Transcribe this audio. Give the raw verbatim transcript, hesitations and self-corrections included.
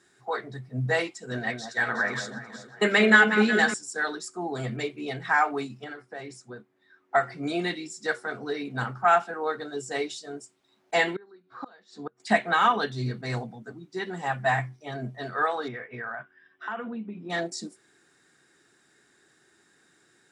important to convey to the next generation. It may not be necessarily schooling. It may be in how we interface with our communities differently, nonprofit organizations, and really push with technology available that we didn't have back in an earlier era. How do we begin to